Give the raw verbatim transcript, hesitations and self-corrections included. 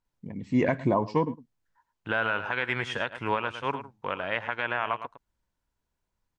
يعني في اكل او شرب؟ لا لا، الحاجة دي مش أكل ولا شرب ولا أي حاجة ليها علاقة.